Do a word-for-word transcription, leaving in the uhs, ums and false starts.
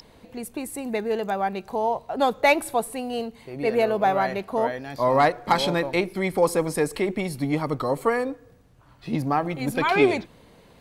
Please, please sing Baby Hello by Wandeko. No, thanks for singing Baby, Baby Hello, Hello by right. Wandeko. Right, nice all right, Passionate eight three four seven says, K Ps, do you have a girlfriend? He's married He's with married a kid. With